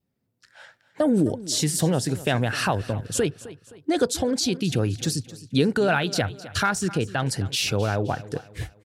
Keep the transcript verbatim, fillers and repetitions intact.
但我其实从小是个非常非常好动的，所以那个充气地球仪就是严格来讲，它是可以当成球来玩的。